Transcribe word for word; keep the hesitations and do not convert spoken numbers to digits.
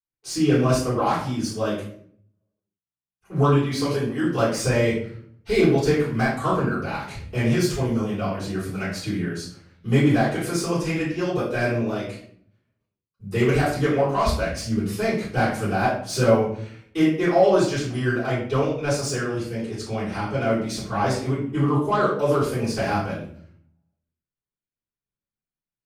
See, unless the Rockies, like, were to do something weird, like say, hey, we'll take Matt Carpenter back and his twenty million dollars a year for the next two years. Maybe that could facilitate a deal, but then, like, they would have to get more prospects, you would think, back for that. So it, it all is just weird. I don't necessarily think it's going to happen. I would be surprised. It would, it would require other things to happen.